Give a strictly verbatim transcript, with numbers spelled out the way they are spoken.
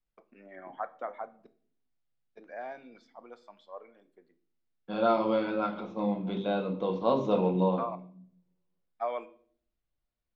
يعني وحتى لحد الآن أصحابي لسه مصورين الفيديو. يا لهوي يا جدع، قسما بالله ده انت بتهزر والله. اه اه والله.